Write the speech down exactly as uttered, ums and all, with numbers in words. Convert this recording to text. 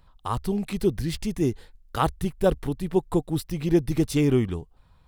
আতঙ্কিত দৃষ্টিতে কার্তিক তার প্রতিপক্ষ কুস্তিগীরের দিকে চেয়ে রইল।